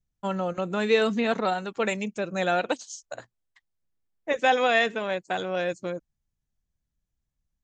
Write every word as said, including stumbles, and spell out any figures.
No, no, no, no hay videos míos rodando por ahí en internet, la verdad. Me salvo de eso, me salvo de eso.